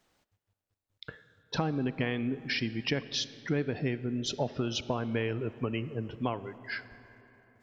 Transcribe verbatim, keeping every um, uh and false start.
Time and again she rejects Dreverhaven's offers by mail of money and marriage.